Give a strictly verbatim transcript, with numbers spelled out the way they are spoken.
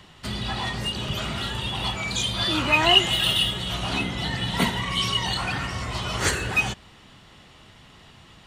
You guys?